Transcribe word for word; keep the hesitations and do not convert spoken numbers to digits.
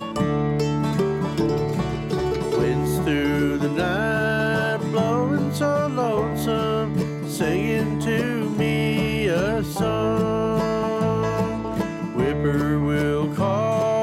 Winds through the night, blowing so lonesome, singing to me a song. Whippoorwill call.